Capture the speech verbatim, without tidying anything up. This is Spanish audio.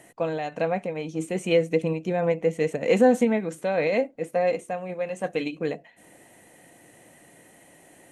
con la trama que me dijiste, sí es, definitivamente es esa. Esa sí me gustó, ¿eh? Está, está muy buena esa película.